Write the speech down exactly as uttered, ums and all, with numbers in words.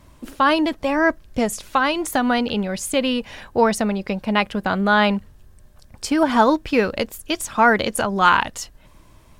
Find a therapist. Find someone in your city or someone you can connect with online to help you. It's it's hard. It's a lot.